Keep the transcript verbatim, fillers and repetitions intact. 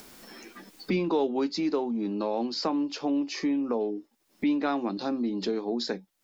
邊個會知道元朗深涌村路邊間雲吞麵最好食